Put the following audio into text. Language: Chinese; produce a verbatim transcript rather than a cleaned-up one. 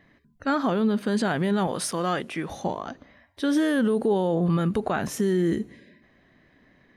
刚好用的分享里面让我收到一句话，就是如果我们不管是